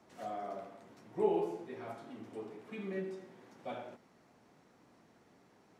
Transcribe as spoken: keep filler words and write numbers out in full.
uh, growth, they have to import equipment, but